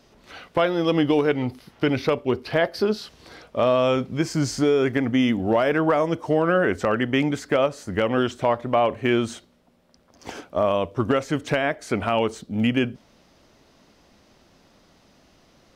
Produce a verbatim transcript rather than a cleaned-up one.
Finally, let me go ahead and finish up with taxes. Uh, this is uh, going to be right around the corner. It's already being discussed. The governor has talked about his uh, progressive tax and how it's needed